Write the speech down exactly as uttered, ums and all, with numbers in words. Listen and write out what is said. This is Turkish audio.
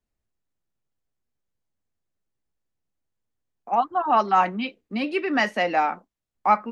Allah Allah, ne, ne gibi mesela?